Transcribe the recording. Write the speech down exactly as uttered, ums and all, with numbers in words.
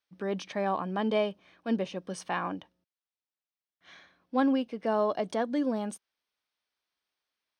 Bridge Trail on Monday when Bishop was found. One week ago, a deadly landslide